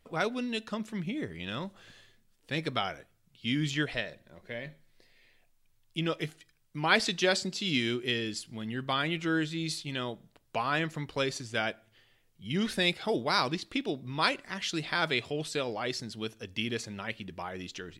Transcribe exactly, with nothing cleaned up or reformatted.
Why wouldn't it come from here, you know? Think about it. Use your head, okay? You know, if my suggestion to you is when you're buying your jerseys, you know, buy them from places that you think, oh, wow, these people might actually have a wholesale license with Adidas and Nike to buy these jerseys.